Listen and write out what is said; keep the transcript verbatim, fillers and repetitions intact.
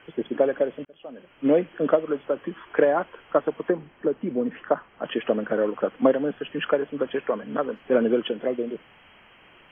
Este spitale care sunt persoanele. Noi, în cadrul legislativ creat, ca să putem plăti, bonifica acești oameni care au lucrat. Mai rămâne să știm și care sunt acești oameni. Nu avem de la nivel central de unde